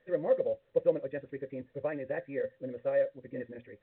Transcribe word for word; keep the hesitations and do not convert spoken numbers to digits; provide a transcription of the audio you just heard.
It's a remarkable fulfillment of Genesis three fifteen, providing the exact year when the Messiah will begin his ministry.